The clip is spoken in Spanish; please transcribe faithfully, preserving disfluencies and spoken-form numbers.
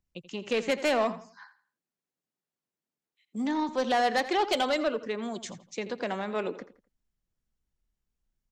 ¿Qué, qué se te va? No, pues la verdad creo que no me involucré mucho. Siento que no me involucré.